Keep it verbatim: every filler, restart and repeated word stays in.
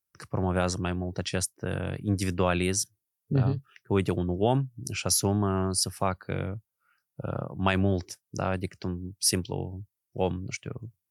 că promovează mai mult acest individualism, uh-huh. da? Că uite, un om își asumă să facă uh, mai mult, da? Decât un simplu om, nu știu,